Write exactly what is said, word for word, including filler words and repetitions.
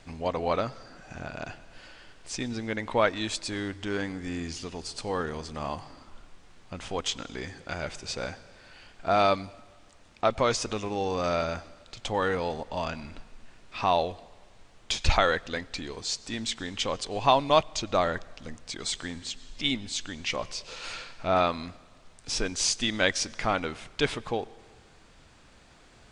and Wada Wada. Uh, it seems I'm getting quite used to doing these little tutorials now, unfortunately, I have to say. Um, I posted a little uh, tutorial on how to direct link to your Steam screenshots, or how not to direct link to your screen Steam screenshots, um, since Steam makes it kind of difficult